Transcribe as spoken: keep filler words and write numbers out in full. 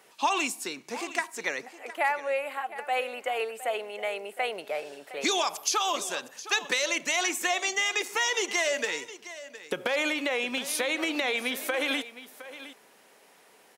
Holly's team, pick Holly's a category. Pick a Can category. we have the Bailey Daily Samey Namey Famey Gamey, please? You have chosen, you have chosen the Bailey Daily Samey Namey Famey Gamey. The Bailey Namey Samey Namey Famey.